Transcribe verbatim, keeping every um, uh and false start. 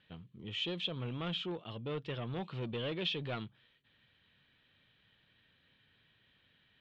יושב שם על משהו הרבה יותר עמוק, וברגע שגם